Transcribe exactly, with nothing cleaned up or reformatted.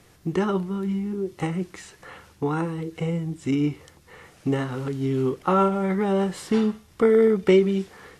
W, X, Y, and Z. Now you are a super baby.